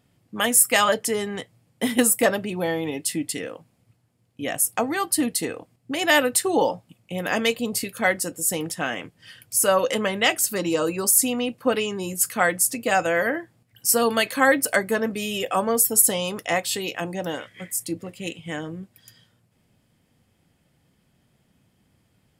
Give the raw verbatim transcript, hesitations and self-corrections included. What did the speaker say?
my skeleton is going to be wearing a tutu. Yes, a real tutu made out of tulle. And I'm making two cards at the same time. So in my next video, you'll see me putting these cards together. So my cards are going to be almost the same. Actually, I'm going to, let's duplicate him.